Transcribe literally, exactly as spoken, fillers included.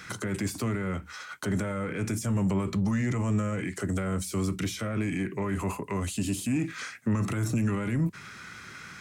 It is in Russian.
какая-то история, когда эта тема была табуирована, и когда все запрещали, и ой, хо-хо, хи-хи-хи, и мы про это не говорим.